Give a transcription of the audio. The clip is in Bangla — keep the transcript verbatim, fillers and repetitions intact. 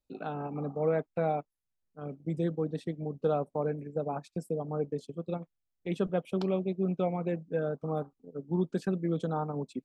আহ, মানে বড় একটা আহ, বিদেশি বৈদেশিক মুদ্রা ফরেন রিজার্ভ আসতেছে আমাদের দেশে। সুতরাং এইসব ব্যবসাগুলোকে কিন্তু আমাদের আহ, তোমার গুরুত্বের সাথে বিবেচনা আনা উচিত।